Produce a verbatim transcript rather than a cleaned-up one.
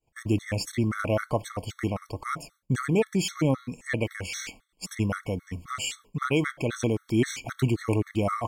egy ilyen streamerrel kapcsolatos pillanatokat. De miért is olyan érdekes streamerkedni? És évekkel ezelőtt is, hát tudjuk, hogy ugye a